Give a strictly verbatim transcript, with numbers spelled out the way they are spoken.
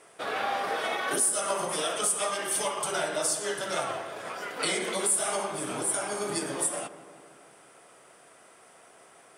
We stand up here. I'm just having fun tonight. I swear to God. Hey, we stand up here. We stand up here. We stand up here.